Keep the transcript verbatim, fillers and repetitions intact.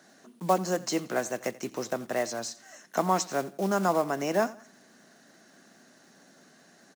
bons exemples d'aquest tipus d'empreses que mostren una nova manera